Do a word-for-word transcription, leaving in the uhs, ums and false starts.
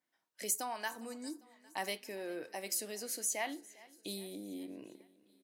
restant en harmonie avec, euh, avec ce réseau social et,